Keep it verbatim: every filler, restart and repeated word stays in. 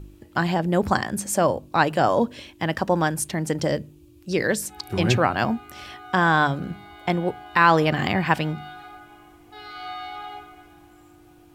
I have no plans. So I go, and a couple months turns into years right. in Toronto. Um, and Allie and I are having